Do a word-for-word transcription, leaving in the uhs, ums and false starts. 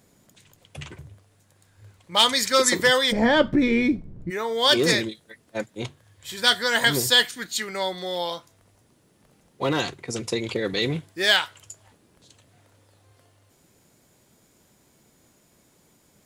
Mommy's gonna be very happy. You don't want she it. Be very happy. She's not gonna have mm. sex with you no more. Why not? Because I'm taking care of baby? Yeah.